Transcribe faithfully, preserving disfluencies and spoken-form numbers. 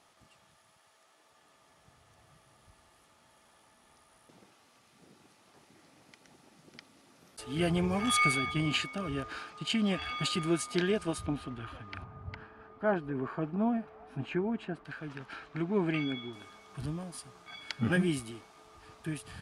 Я не могу сказать, я не считал, я в течение почти двадцати лет в областном суде ходил. Каждый выходной, с ночевой часто ходил, в любое время года поднимался, на весь день. То есть